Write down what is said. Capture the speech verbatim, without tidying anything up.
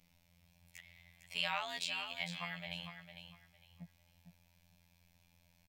Theology and Harmony.